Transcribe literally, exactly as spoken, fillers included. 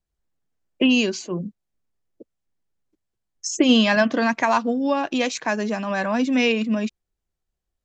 Isso. Sim, ela entrou naquela rua e as casas já não eram as mesmas.